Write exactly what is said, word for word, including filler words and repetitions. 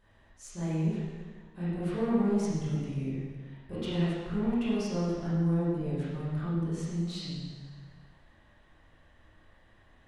Slave, I before reasoned with you, but you have proved yourself unworthy of my condescension.